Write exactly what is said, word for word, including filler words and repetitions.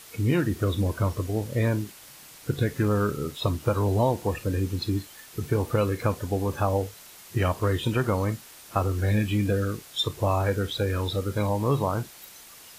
community feels more comfortable, and particular some federal law enforcement agencies would feel fairly comfortable with how the operations are going, how they're managing their supply, their sales, everything along those lines.